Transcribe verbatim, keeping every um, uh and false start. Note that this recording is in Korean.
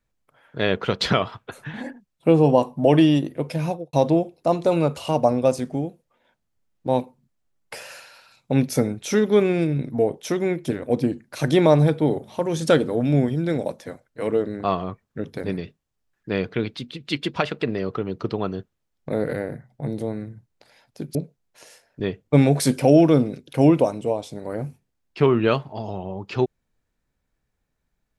네, 그렇죠. 그래서 막 머리 이렇게 하고 가도 땀 때문에 다 망가지고 막 아무튼 출근 뭐 출근길 어디 가기만 해도 하루 시작이 너무 힘든 것 같아요. 여름 아, 이럴 때는. 네네. 네, 그렇게 찝찝, 찝찝하셨겠네요. 그러면 그동안은. 예, 예, 완전 찝고. 네. 그럼 혹시 겨울은 겨울도 안 좋아하시는 거예요? 겨울요? 어, 겨울.